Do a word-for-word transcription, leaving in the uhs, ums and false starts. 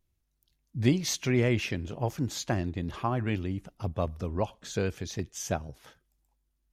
These striations often stand in high relief above the rock surface itself.